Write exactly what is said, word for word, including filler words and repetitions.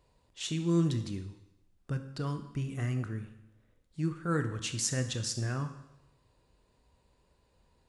She wounded you, but don't be angry. You heard what she said just now.